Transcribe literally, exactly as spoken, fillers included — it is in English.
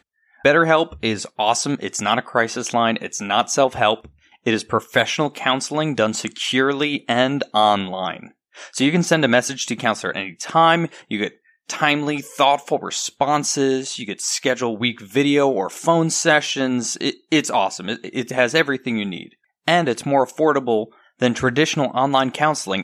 BetterHelp is awesome. It's not a crisis line. It's not self-help. It is professional counseling done securely and online. So you can send a message to a counselor anytime. You get timely, thoughtful responses. You get schedule week video or phone sessions. It, it's awesome. It, it has everything you need. And it's more affordable than traditional online counseling